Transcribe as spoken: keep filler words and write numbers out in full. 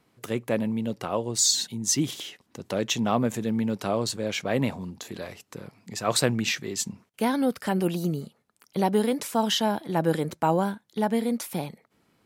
trägt einen Minotaurus in sich. Der deutsche Name für den Minotaurus wäre Schweinehund vielleicht. Ist auch sein Mischwesen. Gernot Candolini, Labyrinthforscher, Labyrinthbauer, Labyrinth-Fan.